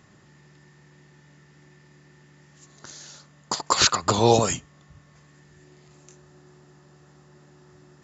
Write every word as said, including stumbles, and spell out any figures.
какашкоголовый